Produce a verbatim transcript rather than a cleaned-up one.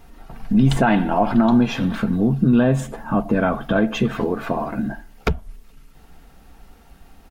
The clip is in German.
Wie sein Nachname schon vermuten lässt, hat er auch deutsche Vorfahren.